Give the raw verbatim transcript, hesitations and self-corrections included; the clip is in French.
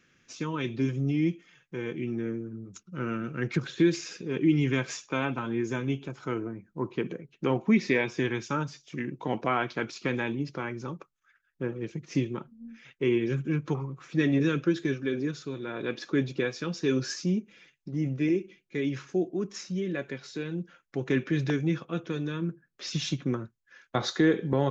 est devenue euh, une, un, un cursus euh, universitaire dans les années quatre-vingt au Québec. Donc oui, c'est assez récent si tu compares avec la psychanalyse, par exemple. Euh, effectivement. Et juste pour finaliser un peu ce que je voulais dire sur la, la psychoéducation, c'est aussi l'idée qu'il faut outiller la personne pour qu'elle puisse devenir autonome psychiquement. Parce que, bon,